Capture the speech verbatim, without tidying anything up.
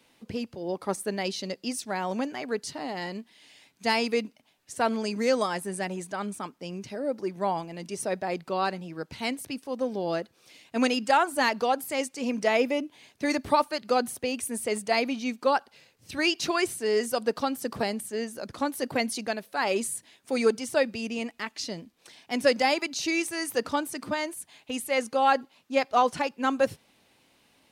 people across the nation of Israel. And when they return, David suddenly realizes that he's done something terribly wrong and disobeyed God, and he repents before the Lord. And when he does that, God says to him, David, through the prophet, God speaks and says, David, you've got three choices of the consequences, of the consequence you're going to face for your disobedient action. And so David chooses the consequence. He says, God, yep, I'll take number three.